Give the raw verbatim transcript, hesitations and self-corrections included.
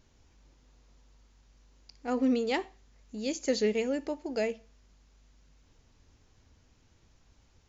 а у меня есть ожирелый попугай